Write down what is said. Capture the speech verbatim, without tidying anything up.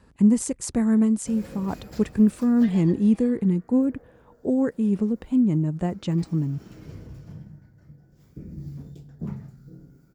and this experiments he thought would confirm him either in a good or evil opinion of that gentleman.